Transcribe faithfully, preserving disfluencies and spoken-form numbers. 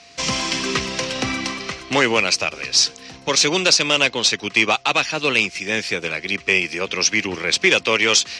Muy buenas tardes. Por segunda semana consecutiva ha bajado la incidencia de la gripe y de otros virus respiratorios